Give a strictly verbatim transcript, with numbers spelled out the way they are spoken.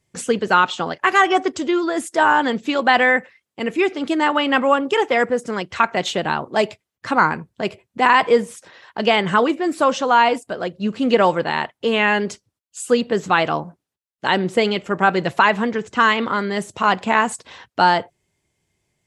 sleep is optional. Like, I got to get the to-do list done and feel better. And if you're thinking that way, number one, get a therapist and like talk that shit out. Like, come on. Like that is, again, how we've been socialized, but like you can get over that. And sleep is vital. I'm saying it for probably the five hundredth time on this podcast, but